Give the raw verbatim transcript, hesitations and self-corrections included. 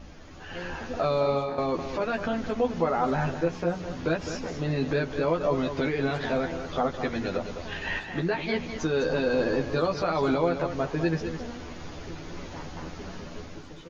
آه فانا كنت مجبر على هندسه بس من الباب دوت او من الطريق اللي انا خرجت خرجت منه ده. من ناحيه آه الدراسه او اللي هو طب ما تدرس